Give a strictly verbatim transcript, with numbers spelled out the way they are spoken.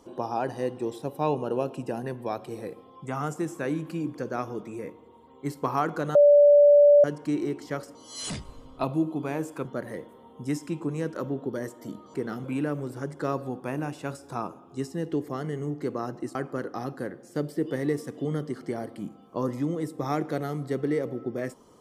पहाड़ है जो सफ़ा व मरवा की जानिब वाक़ है, जहाँ से सई की इब्तदा होती है। इस पहाड़ का नाम हज के एक शख्स अबू कुबैस कब्र है, जिसकी कुनियत अबू कुबैस थी के नाम कबीला मुज़हज का वो पहला शख्स था जिसने तूफ़ान नूह के बाद इस पहाड़ पर आकर सबसे पहले सकूनत इख्तियार की और यूं इस पहाड़ का नाम जबल अबू कुबैस